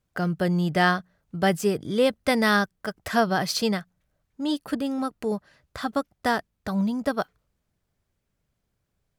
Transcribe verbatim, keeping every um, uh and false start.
ꯀꯝꯄꯅꯤꯗ budget ꯂꯦꯞꯇꯅ ꯀꯛꯊꯕ ꯑꯁꯤꯅ ꯃꯤ ꯈꯨꯗꯤꯡꯃꯛꯄꯨ ꯊꯕꯛꯇ ꯇꯧꯅꯤꯡꯗꯕ